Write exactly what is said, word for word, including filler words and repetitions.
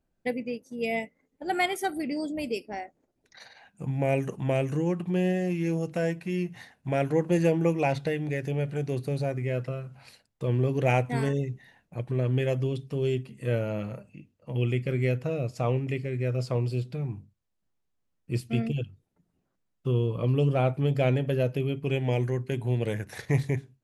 भी देखी है, मतलब मैंने सब वीडियोस में ही देखा है। माल माल रोड में ये होता है कि माल रोड में जब हम लोग लास्ट टाइम गए थे, मैं अपने दोस्तों के साथ गया था। तो हम लोग रात में हाँ। अपना मेरा दोस्त तो एक अ, वो लेकर गया था, साउंड लेकर गया था, साउंड सिस्टम, हम्म। स्पीकर। तो हम लोग रात में गाने बजाते हुए पूरे माल रोड पे घूम रहे थे।